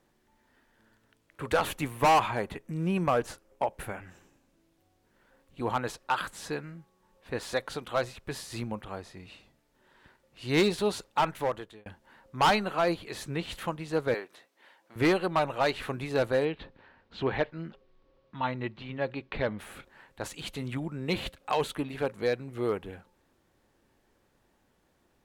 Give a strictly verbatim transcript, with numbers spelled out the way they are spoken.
Du darfst die Wahrheit niemals opfern. Johannes achtzehn, Vers sechsunddreißig bis siebenunddreißig. Jesus antwortete: Mein Reich ist nicht von dieser Welt. Wäre mein Reich von dieser Welt, so hätten meine Diener gekämpft, dass ich den Juden nicht ausgeliefert werden würde.